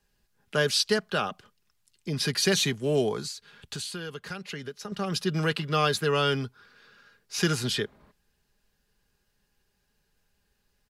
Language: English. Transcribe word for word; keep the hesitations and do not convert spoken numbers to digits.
They have stepped up in successive wars to serve a country that sometimes didn't recognise their own citizenship.